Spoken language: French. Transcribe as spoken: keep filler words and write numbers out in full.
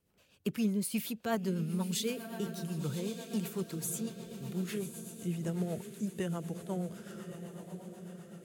Et puis il ne suffit pas de manger équilibré, il faut aussi bouger. Évidemment, hyper important.